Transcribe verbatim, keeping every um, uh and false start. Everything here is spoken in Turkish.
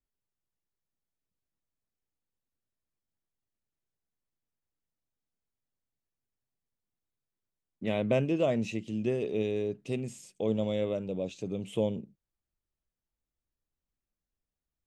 Yani bende de aynı şekilde e, tenis oynamaya ben de başladım. Son